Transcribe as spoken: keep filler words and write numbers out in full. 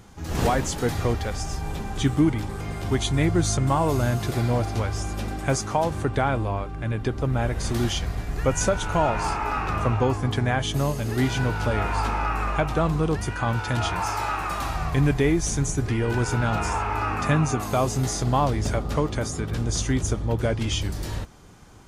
Widespread protests. Djibouti, which neighbors Somaliland to the northwest, has called for dialogue and a diplomatic solution, but such calls, from both international and regional players, have done little to calm tensions. In the days since the deal was announced, tens of thousands of Somalis have protested in the streets of Mogadishu.